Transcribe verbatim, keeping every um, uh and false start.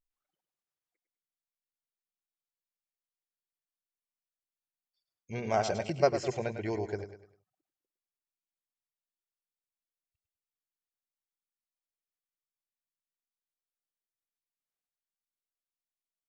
إمم، عشان أكيد بقى بيصرفوا هناك باليورو وكده.